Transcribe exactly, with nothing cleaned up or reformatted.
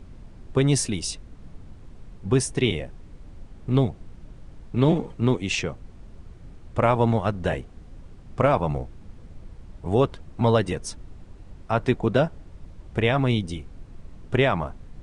Понеслись. Быстрее. Ну. Ну, ну еще. Правому отдай. Правому. Вот, молодец. А ты куда? Прямо иди. Прямо.